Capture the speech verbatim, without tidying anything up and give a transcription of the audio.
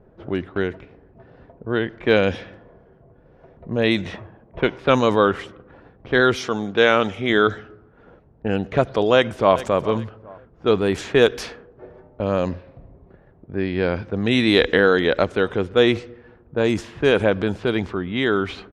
This week, Rick, Rick uh, made took some of our chairs from down here and cut the legs off of them so they fit um, the uh, the media area up there, because they they sit have been sitting for years